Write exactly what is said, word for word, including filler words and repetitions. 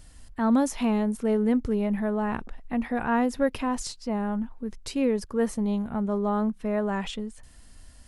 Alma's hands lay limply in her lap, and her eyes were cast down, with tears glistening on the long fair lashes.